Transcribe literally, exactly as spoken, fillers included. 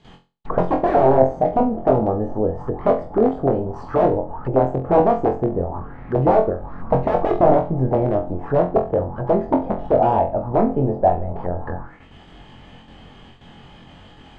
Christopher Nolan, the second film on this list, depicts Bruce Wayne's struggle against the previously villain, the Joker. The Joker's methods of anarchy throughout the film eventually catch the eye of one famous Batman character.